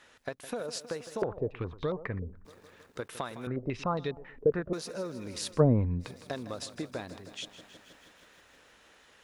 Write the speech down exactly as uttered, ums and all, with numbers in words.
At first they thought it was broken, but finally decided that it was only sprained and must be bandaged.